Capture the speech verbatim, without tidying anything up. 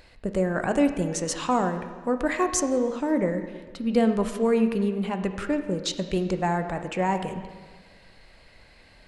But there are other things as hard, or perhaps a little harder, to be done before you can even have the privilege of being devoured by the dragon.